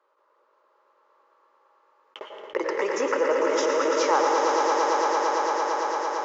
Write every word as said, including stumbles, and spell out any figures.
Предупреди, когда будешь включаться.